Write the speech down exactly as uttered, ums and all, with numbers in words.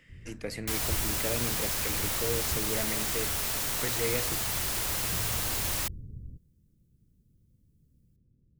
situación muy complicada, mientras que el rico seguramente pues llegue a su